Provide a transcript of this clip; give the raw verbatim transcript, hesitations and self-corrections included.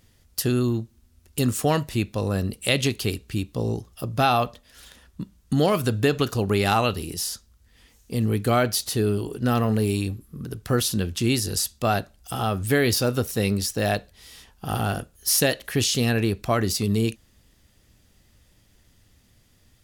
to inform people and educate people about more of the biblical realities in regards to not only the person of Jesus, but uh, various other things that uh, set Christianity apart as unique.